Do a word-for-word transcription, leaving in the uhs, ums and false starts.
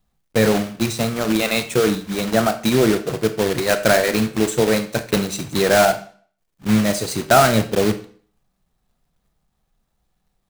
pero un diseño bien hecho y bien llamativo yo creo que podría traer incluso ventas que ni siquiera necesitaban el producto.